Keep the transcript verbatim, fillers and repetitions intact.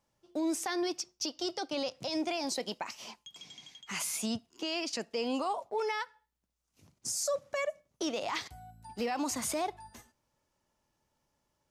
un sándwich chiquito que le entre en su equipaje. Así que yo tengo una súper idea. Le vamos a hacer